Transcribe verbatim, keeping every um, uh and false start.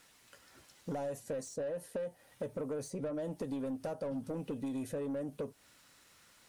La F S F è progressivamente diventata un punto di riferimento